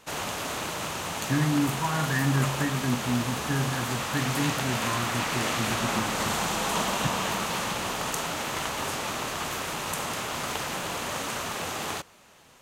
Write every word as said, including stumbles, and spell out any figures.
During the fire, the Andrew presidency, he served as a presidential advisor for political affairs.